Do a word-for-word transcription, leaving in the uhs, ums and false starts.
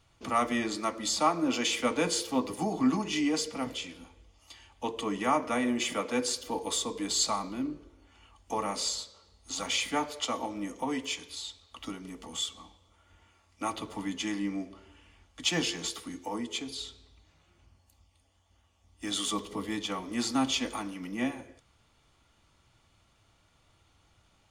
prawie jest napisane, że świadectwo dwóch ludzi jest prawdziwe. Oto ja daję świadectwo o sobie samym oraz zaświadcza o mnie Ojciec, który mnie posłał. Na to powiedzieli mu: gdzież jest Twój Ojciec? Jezus odpowiedział: nie znacie ani mnie,